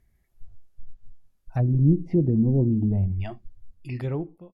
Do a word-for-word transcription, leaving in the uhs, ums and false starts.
All'inizio del nuovo millennio, il gruppo